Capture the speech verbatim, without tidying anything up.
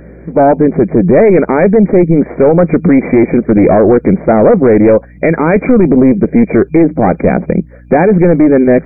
evolved into today, and I've been taking so much appreciation for the artwork and style of radio, and I truly believe the future is podcasting. That is going to be the next